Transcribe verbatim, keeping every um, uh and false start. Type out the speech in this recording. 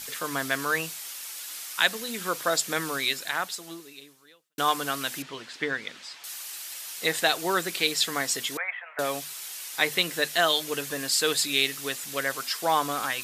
from my memory. I believe repressed memory is absolutely a real phenomenon that people experience. If that were the case for my situation, though, I think that L would have been associated with whatever trauma I